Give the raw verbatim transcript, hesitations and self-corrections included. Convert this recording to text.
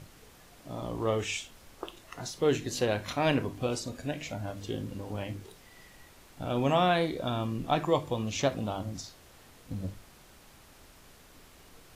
uh, Roche, I suppose you could say a kind of a personal connection I have to him in a way. Uh, when I um, I grew up on the Shetland Islands in the